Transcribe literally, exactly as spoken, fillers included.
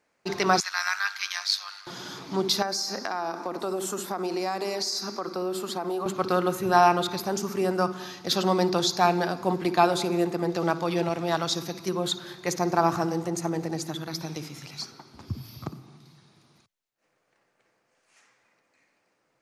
víctimas de la DANA, que ya son muchas, uh, por todos sus familiares, por todos sus amigos, por todos los ciudadanos que están sufriendo esos momentos tan complicados y evidentemente un apoyo enorme a los efectivos que están trabajando intensamente en estas horas tan difíciles.